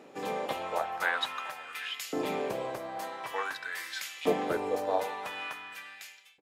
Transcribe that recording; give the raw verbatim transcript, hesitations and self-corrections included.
Walk past cars. One of these days, we'll play football.